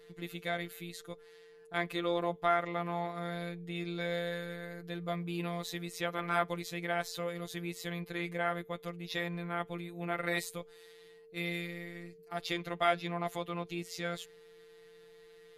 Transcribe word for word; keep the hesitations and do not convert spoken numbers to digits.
semplificare il fisco. Anche loro parlano eh, del, del bambino seviziato a Napoli, sei grasso, e lo seviziano in tre, grave, quattordicenne, Napoli, un arresto. E a centropagina una fotonotizia